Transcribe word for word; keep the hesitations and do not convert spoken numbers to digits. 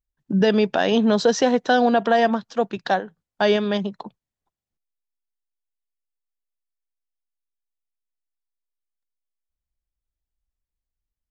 de mi país. No sé si has estado en una playa más tropical ahí en México.